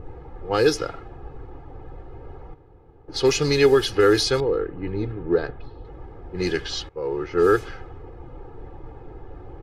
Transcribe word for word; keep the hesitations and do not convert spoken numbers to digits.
Why is that? Social media works very similar. You need reps. You need exposure.